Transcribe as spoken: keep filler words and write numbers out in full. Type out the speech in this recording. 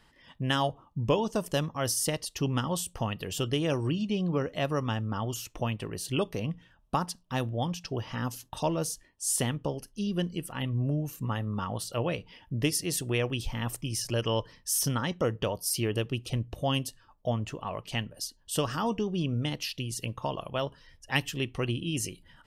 Now, both of them are set to mouse pointer, so they are reading wherever my mouse pointer is looking, but I want to have colors sampled even if I move my mouse away. This is where we have these little sniper dots here that we can point onto our canvas. So how do we match these in color? Well, it's actually pretty easy.